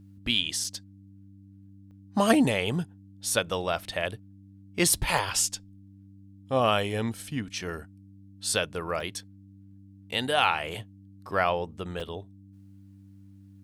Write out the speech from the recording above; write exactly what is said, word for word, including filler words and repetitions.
beast. "My name," said the left head, "is Past." "I am Future," said the right. "And I," growled the middle.